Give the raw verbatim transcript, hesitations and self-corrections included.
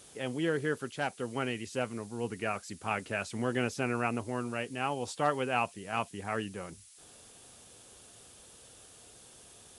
And we are here for chapter one eighty-seven of Rule the Galaxy podcast, and we're going to send it around the horn right now. We'll start with Alfie. Alfie, how are you doing?